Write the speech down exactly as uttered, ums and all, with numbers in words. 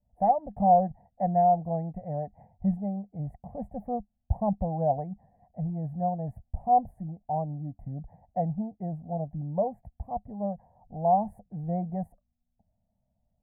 found the card, and now I'm going to air it. His name is Christopher Pomparelli. He is known as Pompsy on YouTube, and he is one of the most popular Las Vegas